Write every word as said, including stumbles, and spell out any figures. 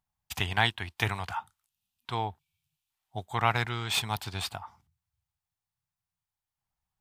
来ていないと言っているのだ、と怒られる始末でした。